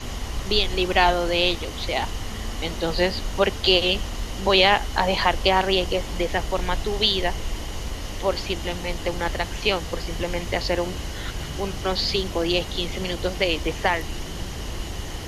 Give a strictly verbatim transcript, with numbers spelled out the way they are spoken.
bien librado de ello, o sea, entonces, ¿por qué voy a, a dejar que arriesgues de esa forma tu vida por simplemente una atracción, por simplemente hacer un, unos cinco diez quince minutos de, de salto?